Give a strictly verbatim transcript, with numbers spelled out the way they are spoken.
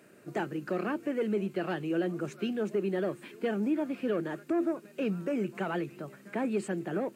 Tabricorrape del Mediterráneo, langostinos de Vinaroz, ternera de Gerona, todo en Bel Cabaleto, calle Santaló,